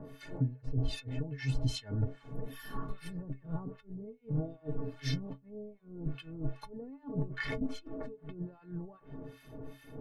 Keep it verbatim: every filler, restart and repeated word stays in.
la satisfaction du justiciable. Je vais rappeler vos genres de colère, de critique de la loi.